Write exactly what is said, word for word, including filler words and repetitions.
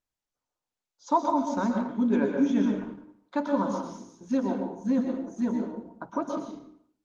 cent trente-cinq rue de la Bugérie, quatre-vingt-six, zéro zéro zéro à Poitiers.